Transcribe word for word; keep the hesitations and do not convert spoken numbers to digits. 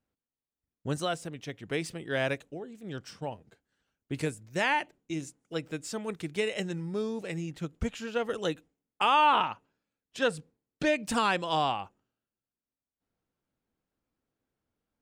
When's the last time you checked your basement, your attic, or even your trunk? Because that is like that someone could get it and then move, and he took pictures of it. Like, ah, just big time ah.